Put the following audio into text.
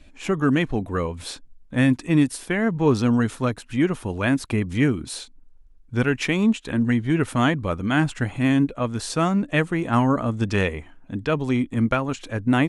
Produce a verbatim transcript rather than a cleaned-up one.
sugar maple groves, and in its fair bosom reflects beautiful landscape views that are changed and re-beautified by the master hand of the sun every hour of the day, and doubly embellished at night